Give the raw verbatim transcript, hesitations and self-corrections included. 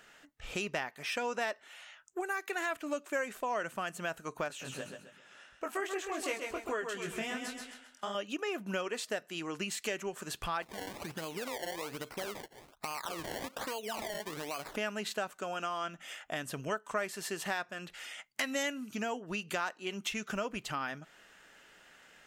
Payback, a show that we're not going to have to look very far to find some ethical questions in. But first, I just want to say a quick word to you fans. Uh, you may have noticed that the release schedule for this podcast has been a little all over the place. Uh, I was sick for a while. There was a lot of family stuff going on, and some work crises happened. And then, you know, we got into Kenobi time.